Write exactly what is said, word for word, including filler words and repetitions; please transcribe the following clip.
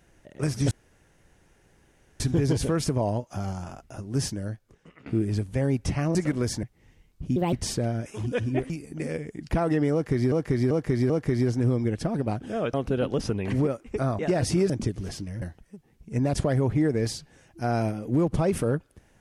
Let's do some business. First of all, uh, a listener who is a very talented, good listener. He writes. Uh, he, he, he, uh, Kyle gave me a look because you look because you look because you look because he doesn't know who I'm going to talk about. No, it's talented at listening. Well, oh, yeah. Yes, he is a talented listener, and that's why he'll hear this. Uh, Will Pfeiffer